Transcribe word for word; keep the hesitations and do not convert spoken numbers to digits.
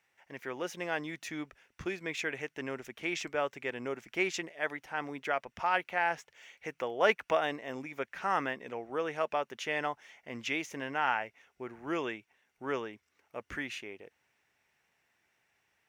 And if you're listening on YouTube, please make sure to hit the notification bell to get a notification every time we drop a podcast. Hit the like button and leave a comment. It'll really help out the channel, and Jason and I would really, really appreciate it.